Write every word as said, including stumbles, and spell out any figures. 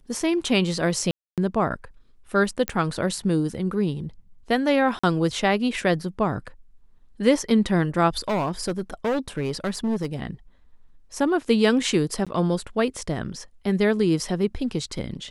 The same changes are seen in the bark. First, the trunks are smooth and green. Then they are hung with shaggy shreds of bark. This in turn drops off so that the old trees are smooth again. Some of the young shoots have almost white stems, and their leaves have a pinkish tinge.